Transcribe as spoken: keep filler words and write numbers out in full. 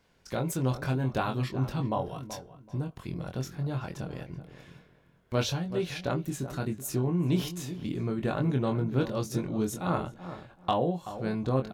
Das Ganze noch kalendarisch untermauert. Na prima, das kann ja heiter werden. Wahrscheinlich stammt diese Tradition nicht, wie immer wieder angenommen wird, aus den U S A, auch wenn dort